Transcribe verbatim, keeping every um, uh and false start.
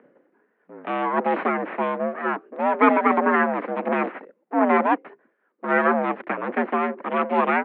Uh, och det känns som, ja, det är väldigt, väldigt många som det krävs onödigt. Och jag har haft annat för sig att reagera.